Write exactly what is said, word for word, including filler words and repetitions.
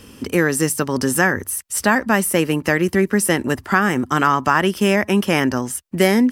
Irresistible desserts. Start by saving thirty-three percent with Prime on all body care and candles. Then